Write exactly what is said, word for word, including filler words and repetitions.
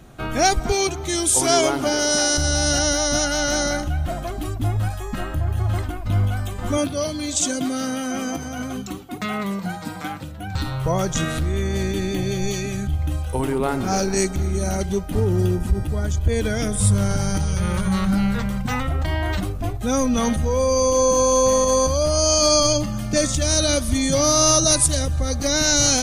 É porque o samba mandou me chamar. Pode ver a alegria do povo com a esperança. Não, não vou deixar a viola se apagar.